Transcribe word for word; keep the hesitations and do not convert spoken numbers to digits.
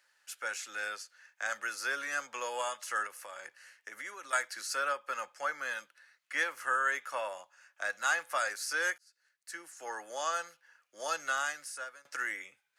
specialist and Brazilian blowout certified. If you would like to set up an appointment, give her a call at nine five six, two four one, one nine seven three.